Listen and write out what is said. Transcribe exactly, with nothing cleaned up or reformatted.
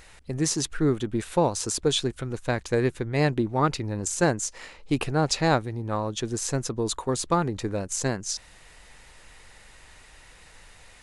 And this is proved to be false, especially from the fact that if a man be wanting in a sense, he cannot have any knowledge of the sensibles corresponding to that sense.